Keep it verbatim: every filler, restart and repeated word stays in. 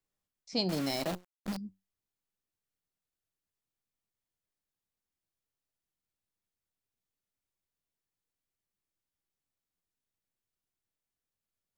sin dinero.